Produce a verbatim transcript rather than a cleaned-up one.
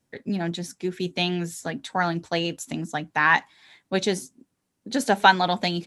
you know, just goofy things like twirling plates, things like that, which is just a fun little thing you